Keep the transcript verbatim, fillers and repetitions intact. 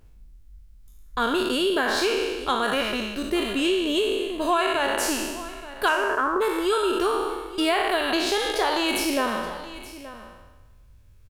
আমি এই মাসে আমাদের বিদ্যুতের বিল নিয়ে ভয় পাচ্ছি, কারণ আমরা নিয়মিত এয়ার কন্ডিশন চালিয়েছিলাম।